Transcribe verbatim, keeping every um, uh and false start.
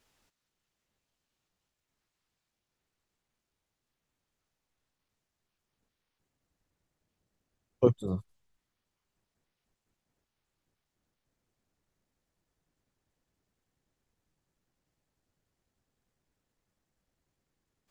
Çok güzel.